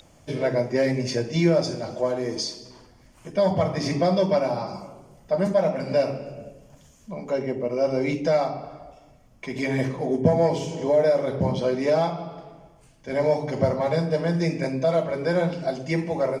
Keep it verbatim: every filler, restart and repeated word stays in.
Una cantidad de iniciativas en las cuales estamos participando para también para aprender. Nunca hay que perder de vista que quienes ocupamos lugares de responsabilidad tenemos que permanentemente intentar aprender al, al tiempo que